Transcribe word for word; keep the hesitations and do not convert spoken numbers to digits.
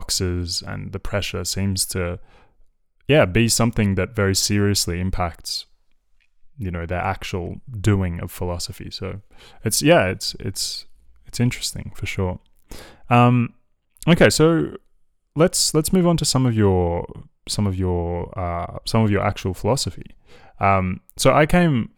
boxes and the pressure seems to, yeah, be something that very seriously impacts, you know, their actual doing of philosophy. So it's, yeah, it's, it's, it's interesting for sure. Um, okay. So let's, let's move on to some of your, some of your, uh, some of your actual philosophy. Um, so I came,